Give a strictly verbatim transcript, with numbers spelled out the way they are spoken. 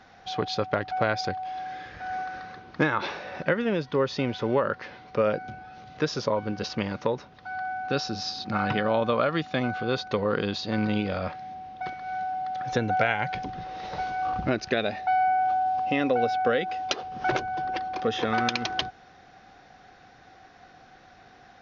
switch stuff back to plastic. Now, everything in this door seems to work, but this has all been dismantled. This is not here, although everything for this door is in the uh, it's in the back. It's got a handleless brake. Push on.